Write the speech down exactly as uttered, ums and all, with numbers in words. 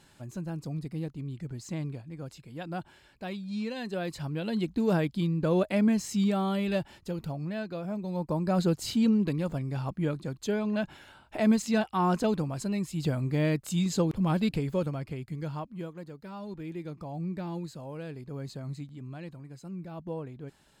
生產總值嘅一點二個 percent 嘅，呢個係其一啦。第二咧就係尋日咧，亦都係見到 M S C I 咧就同呢一個香港個港交所簽訂一份嘅合約，就將咧 M S C I 亞洲同埋新興市場嘅指數同埋一啲期貨同埋期權嘅合約咧，就交俾呢個港交所咧嚟到去上市，而唔係你同呢個新加坡嚟到。